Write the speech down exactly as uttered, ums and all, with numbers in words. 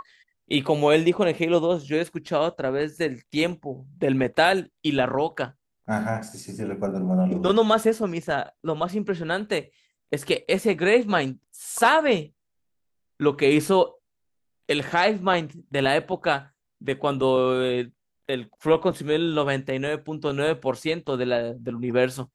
Y como él dijo en el Halo dos, yo he escuchado a través del tiempo, del metal y la roca. Ajá, sí, sí, sí, recuerdo el Y no monólogo. nomás eso, Misa, lo más impresionante es que ese Gravemind sabe lo que hizo el Hivemind de la época de cuando eh, el Flow consumió el noventa y nueve punto nueve por ciento de la, del universo.